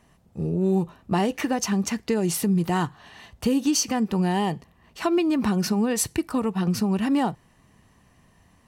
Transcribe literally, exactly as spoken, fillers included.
오, 마이크가 장착되어 있습니다. 대기 시간 동안 현미님 방송을 스피커로 방송을 하면